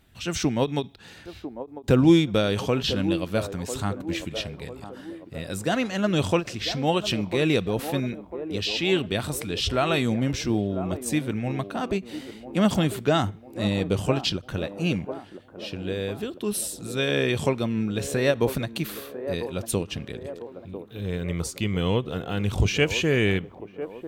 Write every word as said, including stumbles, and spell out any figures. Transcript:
אני חושב שהוא מאוד מאוד תלוי ביכולת שלהם לרווח את המשחק בשביל שנגליה. אז גם אם אין לנו יכולת לשמור את שנגליה באופן ישיר ביחס לשלל האיומים שהוא מציב אל מול מכבי, אם אנחנו נפגע ביכולת של הקלעים של וירטוס, זה יכול גם לסייע באופן עקיף לעצור את שנגליה. אני מסכים מאוד. אני חושב ש...